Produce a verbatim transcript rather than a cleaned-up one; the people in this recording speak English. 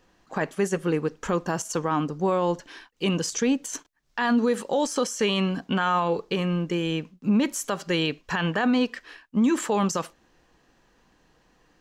quite visibly with protests around the world in the streets. And we've also seen now in the midst of the pandemic, new forms of